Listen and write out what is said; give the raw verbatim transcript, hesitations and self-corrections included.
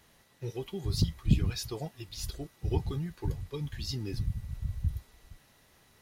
On retrouve aussi plusieurs restaurants et bistrots reconnus pour leur bonne cuisine maison.